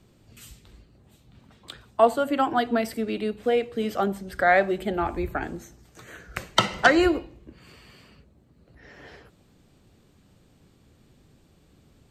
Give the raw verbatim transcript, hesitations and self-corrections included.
Also, if you don't like my Scooby-Doo plate, please unsubscribe. We cannot be friends. Are you...